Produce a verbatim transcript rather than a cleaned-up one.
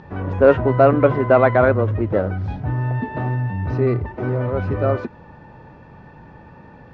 Esteu escoltant un recital a càrrec dels Beatles. Sí, i els recitals